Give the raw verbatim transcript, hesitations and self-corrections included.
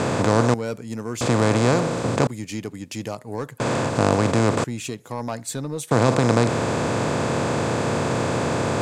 Gardner Webb University Radio, W G W G dot org. Uh, we do appreciate Carmike Cinemas for helping to make